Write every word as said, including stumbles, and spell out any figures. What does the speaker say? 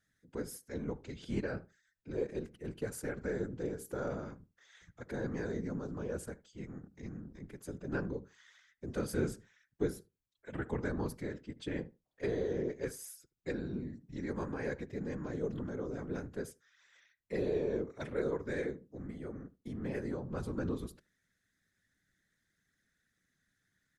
pues en lo que gira el, el quehacer de, de esta Academia de Idiomas Mayas aquí en, en, en Quetzaltenango. Entonces, pues recordemos que el quiché eh, es el idioma maya que tiene mayor número de hablantes, eh, alrededor de un millón y medio, más o menos.